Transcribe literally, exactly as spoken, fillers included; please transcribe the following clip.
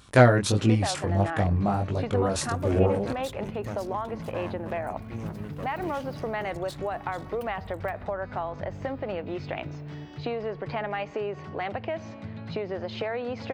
carrots at least were not gone mad like the rest of the world. To make and takes the longest to age in the barrel. Madame Rose is fermented with what our brewmaster Brett Porter calls a symphony of yeast strains. She uses Brettanomyces lambicus, she uses a sherry yeast strain.